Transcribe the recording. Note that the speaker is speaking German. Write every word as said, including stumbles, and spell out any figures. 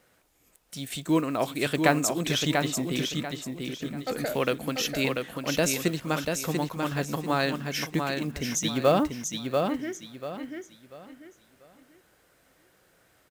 die Figuren und auch die ihre ganz auch unterschiedlichen unterschiedlichen Leben so im Vordergrund stehen. Und das, finde ich, macht das Pokémon halt nochmal ein Stück intensiver. intensiver. Mhm.